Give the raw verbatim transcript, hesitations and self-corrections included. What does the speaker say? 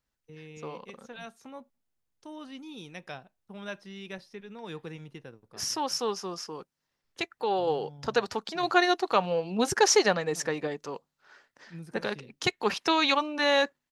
えー、え、それはその当時になんか友達がしてるのを横で見てたとかですか？そうそうそうそう。結あ構、例えば時あ、はい、のオカリナとかも難しいじゃないですか、はい。意外と。難だからしい。結構人を呼んで